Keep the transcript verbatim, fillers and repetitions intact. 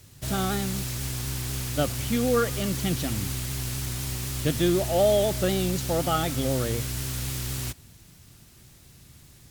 time, the pure intention to do all things for thy glory.